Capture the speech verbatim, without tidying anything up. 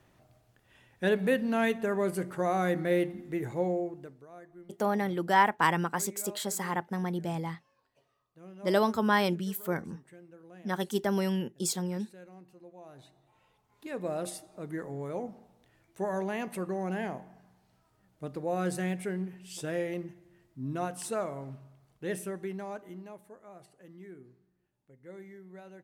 And at midnight there was a cry made, behold, the bridegroom... Ito ng lugar para makasiksik siya sa harap ng manibela. Dalawang kamayan, be firm. Nakikita mo yung islang yun? Give us of your oil, for our lamps are going out. But the wise answered, saying, Not so, lest there be not enough for us and you, but go you rather